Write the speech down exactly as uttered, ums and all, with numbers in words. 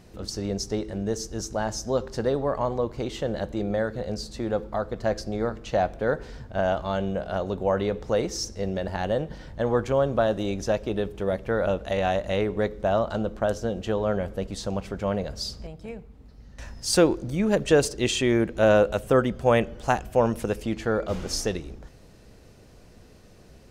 of City and State, and this is Last Look. Today we're on location at the American Institute of Architects New York chapter uh, on uh, LaGuardia Place in Manhattan, and we're joined by the Executive Director of A I A, Rick Bell, and the President, Jill Lerner. Thank you so much for joining us. Thank you. So you have just issued a thirty point platform for the future of the city.